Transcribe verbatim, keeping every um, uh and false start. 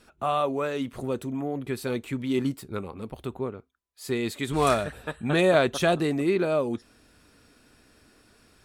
ah ouais, il prouve à tout le monde que c'est un Q B élite. Non, non, n'importe quoi, là. C'est, excuse-moi, mais euh, Chad est né, là, au